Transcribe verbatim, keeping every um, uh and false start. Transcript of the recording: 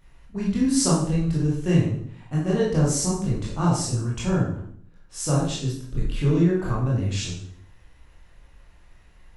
We do something to the thing, and then it does something to us in return. Such is the peculiar combination.